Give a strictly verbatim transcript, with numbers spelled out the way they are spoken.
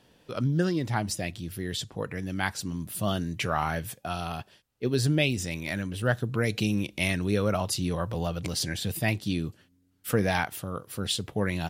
a million times thank you for your support during the Maximum Fun drive. Uh, it was amazing, and it was record-breaking, and we owe it all to you, our beloved listeners. So thank you for that, for for supporting us